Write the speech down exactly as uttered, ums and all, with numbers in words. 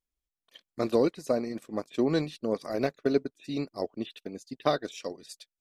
Man sollte seine Informationen nicht nur aus einer Quelle beziehen, auch nicht, wenn es die Tagesschau ist.